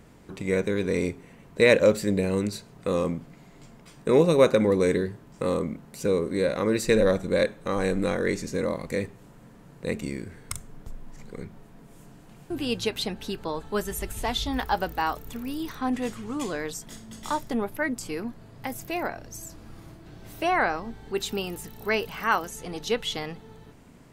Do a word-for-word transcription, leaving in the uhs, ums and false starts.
together. They they had ups and downs, um, and we'll talk about that more later. Um, so yeah, I'm gonna just say that right off the bat. I am not racist at all. Okay, thank you. The Egyptian people was a succession of about three hundred rulers, often referred to as pharaohs. Pharaoh, which means great house in Egyptian,